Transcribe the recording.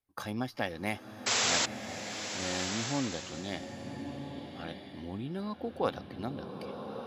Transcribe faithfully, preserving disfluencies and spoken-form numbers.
買いましたよね。はい。ええ、日本だとね、あれ、森永ココアだっけ、なんだっけ？